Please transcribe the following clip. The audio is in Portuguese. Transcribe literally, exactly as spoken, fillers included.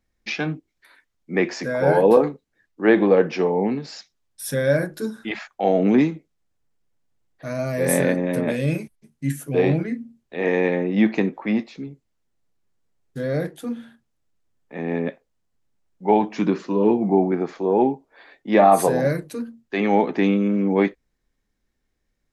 Mexicola, certo, Regular Jones, certo. If Only, Ah, essa é, também. If é, Only, é, You Can Quit Me, certo. é, Go to the Flow, Go with the Flow e Avalon. Certo. Tem, o- tem oito